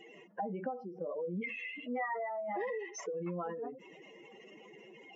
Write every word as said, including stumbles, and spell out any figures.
Uh, because she's the only. Yeah, yeah, yeah. She's the only one.